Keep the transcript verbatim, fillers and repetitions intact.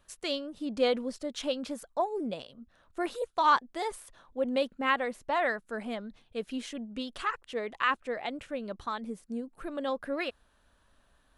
thing he did was to change his own name, for he thought this would make matters better for him if he should be captured after entering upon his new criminal career.